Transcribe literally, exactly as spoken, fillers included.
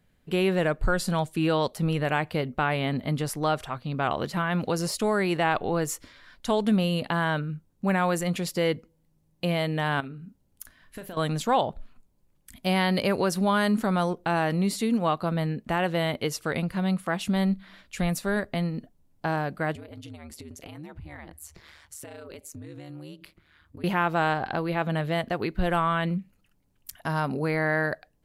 gave it a personal feel to me that I could buy in and just love talking about all the time was a story that was told to me um, when I was interested in um, fulfilling this role. And it was one from a, a new student welcome, and that event is for incoming freshmen, transfer, and uh, graduate engineering students and their parents. So it's move-in week. We have a, a we have an event that we put on um, where